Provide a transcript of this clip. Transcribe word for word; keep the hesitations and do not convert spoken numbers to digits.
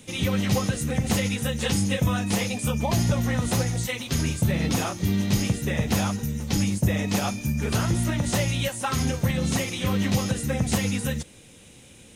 All you other Slim Shadys are just imitating. So won't the real Slim Shady please stand up? Please stand up, please stand up. Cause I'm Slim Shady, yes I'm the real Shady. All you other Slim Shadys are